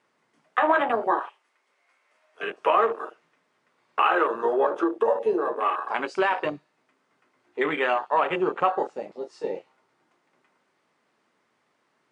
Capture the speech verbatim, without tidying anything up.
I want to know why. Hey, Barbara, I don't know what you're talking about. Time to slap him. Here we go. Oh, I can do a couple things. Let's see.